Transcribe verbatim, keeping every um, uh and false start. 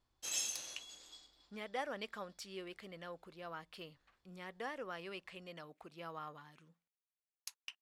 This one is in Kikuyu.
Nyandarua nĩ kaunti yũĩkaine na ũkũria wa kĩ? Nyandarua yũĩkaine na ũkũria wa waru.